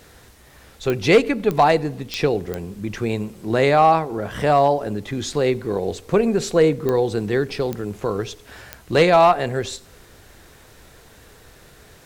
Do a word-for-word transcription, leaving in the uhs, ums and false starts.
So Jacob divided the children between Leah, Rachel, and the two slave girls, putting the slave girls and their children first. Leah and her